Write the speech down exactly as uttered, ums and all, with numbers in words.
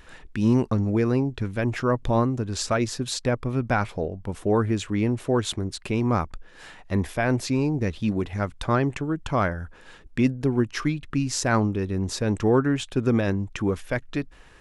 being unwilling to venture upon the decisive step of a battle before his reinforcements came up, and fancying that he would have time to retire, bid the retreat be sounded and sent orders to the men to effect it